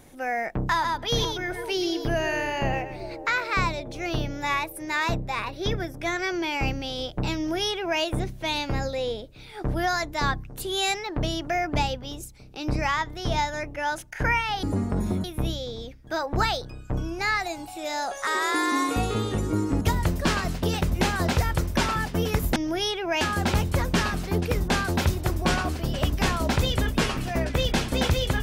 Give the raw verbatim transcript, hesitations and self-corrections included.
fever, a beaver fever. I had a dream last night that he was gonna marry me and we'd raise a family. We'll adopt ten beaver babies and drive the other girls crazy. But wait, not until I got a car, get in a drop a car, beast, and we'd raise